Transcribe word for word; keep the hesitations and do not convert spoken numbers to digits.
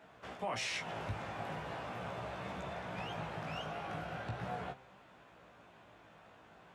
Posh.